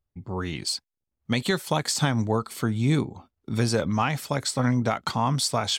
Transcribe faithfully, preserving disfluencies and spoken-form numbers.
Breeze. Make your flex time work for you. Visit myflexlearning.com slash